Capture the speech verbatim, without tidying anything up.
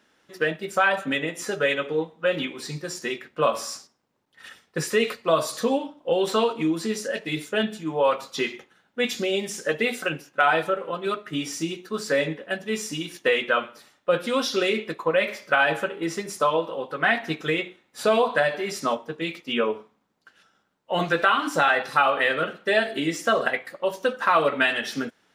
twenty-five minutes available when using the Stick Plus. The Stick Plus two also uses a different U A R T chip, which means a different driver on your P C to send and receive data. But usually the correct driver is installed automatically, so that is not a big deal. On the downside, however, there is the lack of the power management.